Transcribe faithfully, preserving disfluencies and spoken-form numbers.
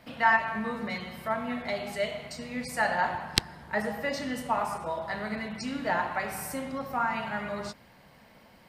that movement from your exit to your setup as efficient as possible, and we're going to do that by simplifying our motion.